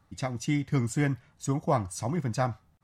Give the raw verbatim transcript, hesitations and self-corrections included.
trọng chi thường xuyên xuống khoảng sáu mươi phần trăm.